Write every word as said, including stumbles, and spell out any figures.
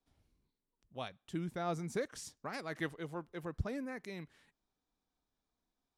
what, two thousand six, right? Like if, if we're if we're playing that game